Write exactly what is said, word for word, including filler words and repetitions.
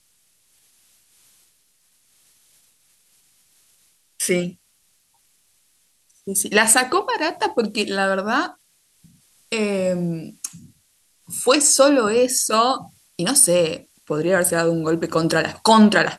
Sí, sí, sí. La sacó barata porque la verdad em, fue solo eso y no sé, podría haberse dado un golpe contra las, contra las